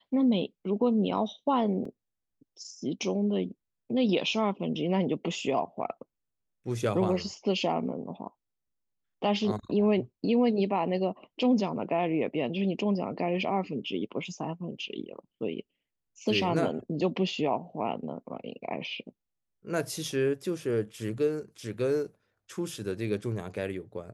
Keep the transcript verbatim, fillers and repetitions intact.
那每如果你要换其中的，那也是二分之一，那你就不需要换了。不需要如果是换了。四扇门的话，但是啊，因为因为你把那个中奖的概率也变，就是你中奖的概率是二分之一，不是三分之一了，所以四对，扇那门你就不需要换的了，应该是。那其实就是只跟只跟初始的这个中奖概率有关。